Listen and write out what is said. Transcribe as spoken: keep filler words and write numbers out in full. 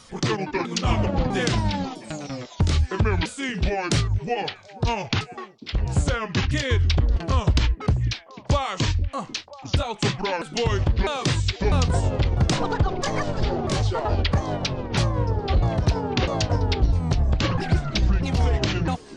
porque eu não tenho nada a perder. É mesmo assim, boy, what, uh Sam the Kid, uh Baixo, uh os Dalton Bros, boy, loves, loves.